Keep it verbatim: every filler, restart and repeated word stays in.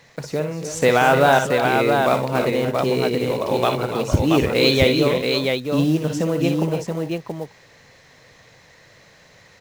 se va a dar, se va a dar, vamos a tener vamos que, a tener, o vamos a coincidir, ella y yo, ella y yo, y no sé muy bien cómo, no sé muy bien cómo